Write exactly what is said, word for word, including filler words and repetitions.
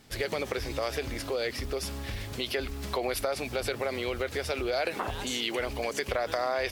Así que cuando presentabas el disco de éxitos, Miquel, ¿cómo estás? Un placer para mí volverte a saludar y bueno, ¿cómo te trata